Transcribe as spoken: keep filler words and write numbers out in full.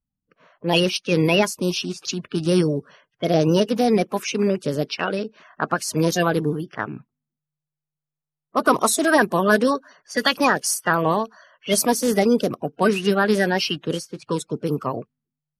Na ještě nejasnější střípky dějů, které někde nepovšimnutě začaly a pak směřovaly bůhví kam. Po tom osudovém pohledu se tak nějak stalo, že jsme se s Daníkem opožďovali za naší turistickou skupinkou.